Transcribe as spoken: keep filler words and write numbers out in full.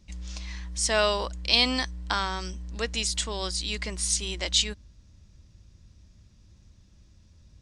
So in um, with these tools, you can see that you